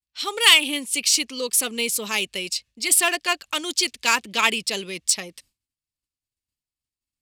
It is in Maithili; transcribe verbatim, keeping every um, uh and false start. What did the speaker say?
हमरा एहन शिक्षित लोकसभ नहि सोहाइत अछि जे सड़कक अनुचित कात गाड़ी चलबैत छथि।